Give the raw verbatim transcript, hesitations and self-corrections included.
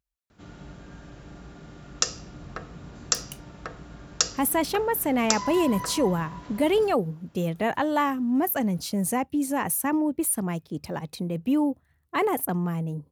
Hasashen masana ya bayyana cewa garin yau da yardar Allah matsanancin zafi za a samu bisa maki talatin da biyu ana tsammanin.